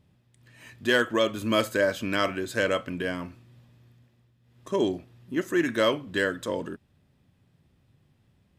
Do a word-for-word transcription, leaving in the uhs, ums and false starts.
Derek rubbed his mustache and nodded his head up and down. Cool. You're free to go, Derek told her.